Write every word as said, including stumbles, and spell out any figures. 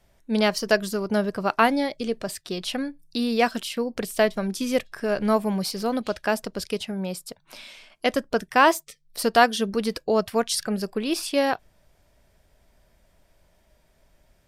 Меня все так же зовут Новикова Аня, или по скетчам, и я хочу представить вам тизер к новому сезону подкаста «По скетчам вместе». Этот подкаст все так же будет о творческом закулисье,